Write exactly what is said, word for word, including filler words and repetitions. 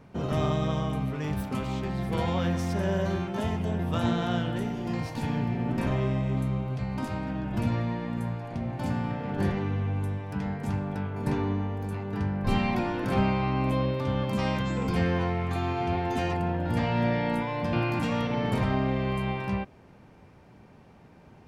Lovely thrush's voice and made the valleys to